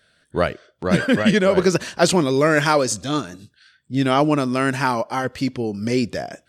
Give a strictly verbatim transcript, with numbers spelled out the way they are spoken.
Right, right, right. you know, right. because I just want to learn how it's done. You know, I want to learn how our people made that.